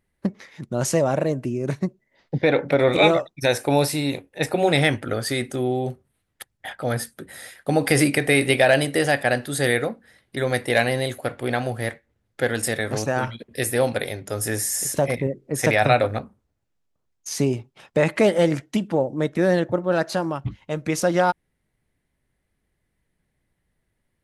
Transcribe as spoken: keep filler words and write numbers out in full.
No se va a rendir. Pero, pero raro, o Yo, sea, es como si, es como un ejemplo, si tú, como es, como que si que te llegaran y te sacaran tu cerebro y lo metieran en el cuerpo de una mujer, pero el o cerebro tuyo sea, es de hombre, entonces exacto, eh, sería exacto. raro, ¿no? Sí. Pero es que el tipo metido en el cuerpo de la chama empieza ya